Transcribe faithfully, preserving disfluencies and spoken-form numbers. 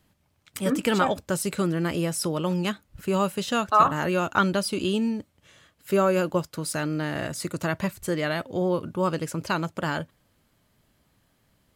Jag tycker mm, de här åtta sekunderna är så långa. För jag har försökt ja. göra det här. Jag andas ju in. För jag har ju gått hos en eh, psykoterapeut tidigare. Och då har vi liksom tränat på det här.